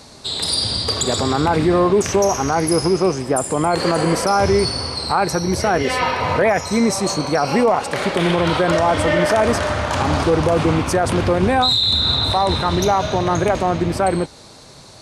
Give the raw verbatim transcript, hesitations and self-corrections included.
Για τον Ανάργυρο Ρούσο, Ανάργυρος Ρούσος για τον Άρη τον Αντιμισάρη. Άρης Αντιμισάρης, ωραία κίνηση, σου για δύο, αστοχή το νούμερο μηδέν ο Άρης Αντιμισάρης. Αν το rebound ο Μιτσέας με το εννέα. Φάουλ χαμηλά από τον Ανδρέα τον Αντιμισάρη με